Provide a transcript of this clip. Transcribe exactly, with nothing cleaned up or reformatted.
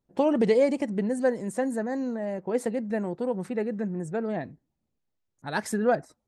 الطرق البدائيه دي كانت بالنسبه للانسان زمان آه، كويسه جدا وطرق مفيده جدا بالنسبه له يعني، على عكس دلوقتي.